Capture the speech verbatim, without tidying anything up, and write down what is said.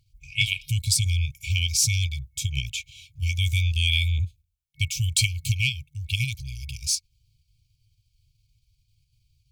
isn't focusing on how it sounded too much, rather than letting the true Till come out organically, I guess.